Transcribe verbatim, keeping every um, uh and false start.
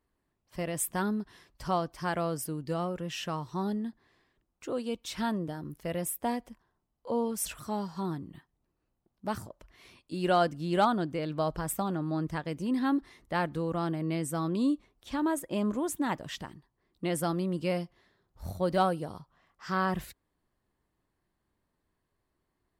فرستم تا ترازودار شاهان، جوی چندم فرستد عذرخواهان. و خب ایرادگیران و دلواپسان و منتقدین هم در دوران نظامی کم از امروز نداشتن. نظامی میگه خدایا حرف